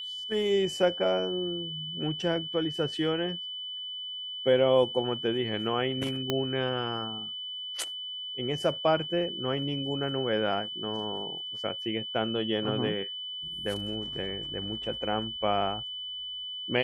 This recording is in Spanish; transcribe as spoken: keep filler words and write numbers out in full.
Sí, sacan muchas actualizaciones, pero como te dije, no hay ninguna, en esa parte no hay ninguna novedad, no, o sea, sigue estando lleno Ajá. de, de, mu- de- de mucha trampa.